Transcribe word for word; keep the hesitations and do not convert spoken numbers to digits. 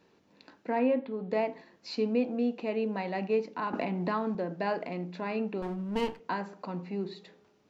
Prior to that, she made me carry my luggage up and down the belt and trying to make us confused